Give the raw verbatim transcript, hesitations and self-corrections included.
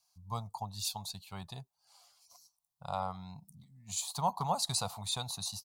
bonnes conditions de sécurité. Euh, justement, comment est-ce que ça fonctionne ce système